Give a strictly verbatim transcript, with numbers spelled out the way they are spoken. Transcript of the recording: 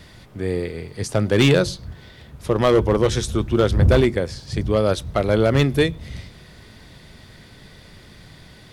de estanterías, formado por dos estructuras metálicas situadas paralelamente.